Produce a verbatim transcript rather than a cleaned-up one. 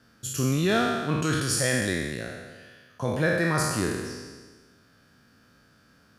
das Turnier und durch das Handling hier. Komplett demaskiert.